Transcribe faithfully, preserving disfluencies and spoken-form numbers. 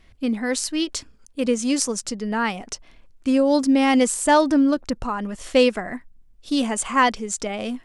In her suite, it is useless to deny it. The old man is seldom looked upon with favour. He has had his day.